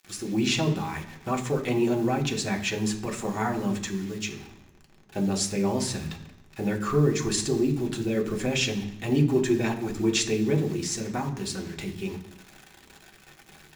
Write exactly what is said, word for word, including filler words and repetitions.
that we shall die, not for any unrighteous actions, but for our love to religion. And thus they all said, and their courage was still equal to their profession, and equal to that with which they readily set about this undertaking.